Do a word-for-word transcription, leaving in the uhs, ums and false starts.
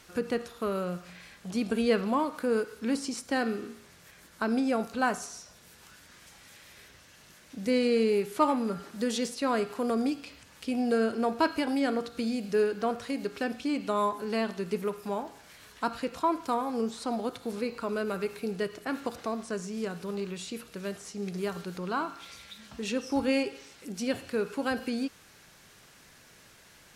Peut-être euh, dit brièvement que le système a mis en place des formes de gestion économique qui ne, n'ont pas permis à notre pays de, d'entrer de plein pied dans l'ère de développement. Après trente ans, nous nous sommes retrouvés quand même avec une dette importante. Zazie a donné le chiffre de vingt-six milliards de dollars. Je pourrais dire que pour un pays